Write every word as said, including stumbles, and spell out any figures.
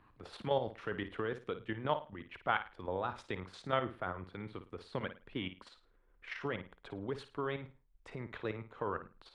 the small tributaries that do not reach back to the lasting snow fountains of the summit peaks shrink to whispering, tinkling currents.